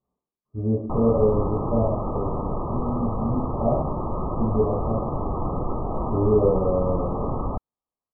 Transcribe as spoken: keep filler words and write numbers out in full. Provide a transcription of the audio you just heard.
Je vais faire le cas de la et